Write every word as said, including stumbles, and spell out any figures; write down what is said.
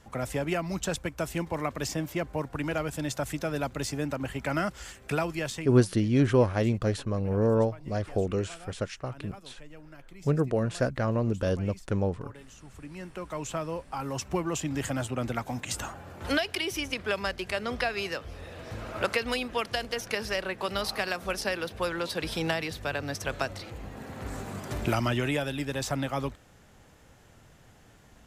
Había mucha expectación por la presencia por primera vez en esta cita de la presidenta mexicana, Claudia Sheinbaum. It was the usual hiding place among rural life holders for such documents. Winterborn sat down on the bed and looked them over. El sufrimiento causado a los pueblos indígenas durante la conquista. No hay crisis diplomática, nunca ha habido. Lo que es muy importante es que se reconozca la fuerza de los pueblos originarios para nuestra patria. La mayoría de líderes han negado